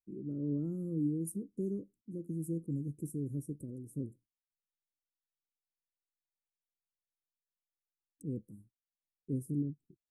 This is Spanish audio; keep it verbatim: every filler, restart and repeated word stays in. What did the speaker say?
eh, va adobado y eso, pero lo que sucede con ella es que se deja secar al sol. Epa, eso es lo